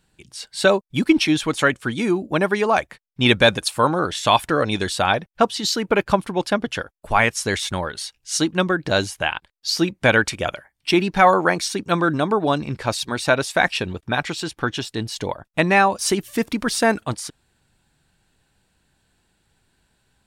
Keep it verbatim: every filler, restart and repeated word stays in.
So you can choose what's right for you whenever you like. Need a bed that's firmer or softer on either side? Helps you sleep at a comfortable temperature. Quiets their snores. Sleep Number does that. Sleep better together. J D Power ranks Sleep Number number one in customer satisfaction with mattresses purchased in-store. And now, save fifty percent on Sleep.